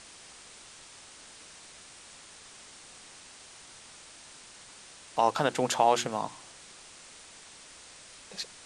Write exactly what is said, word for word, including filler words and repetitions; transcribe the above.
哦，看的中超是吗？